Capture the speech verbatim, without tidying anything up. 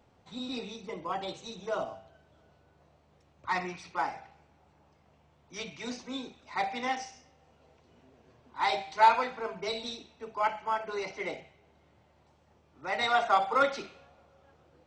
Believe it and what I see here. I am inspired. It gives me happiness. I travelled from Delhi to Kathmandu yesterday. When I was approaching,